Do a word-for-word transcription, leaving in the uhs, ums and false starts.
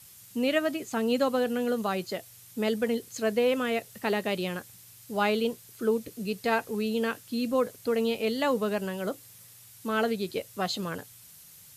നിരവധി സംഗീതോപകരണങ്ങളും വായിച്ച് മെൽബണിൽ ശ്രദ്ധേയമായ കലാകാരിയാണ്. വയലിൻ, ഫ്ലൂട്ട്, ഗിറ്റാർ, വീണ, കീബോർഡ് തുടങ്ങിയ എല്ലാ ഉപകരണങ്ങളും മാളവികയ്ക്ക് വശമാണ്.